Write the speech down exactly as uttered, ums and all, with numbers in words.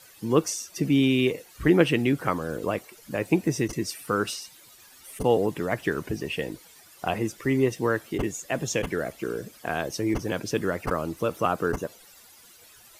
looks to be pretty much a newcomer. Like, I think this is his first full director position. Uh, his previous work is episode director. Uh, so he was an episode director on Flip Flappers,